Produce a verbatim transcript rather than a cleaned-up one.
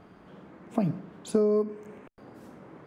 Fine. So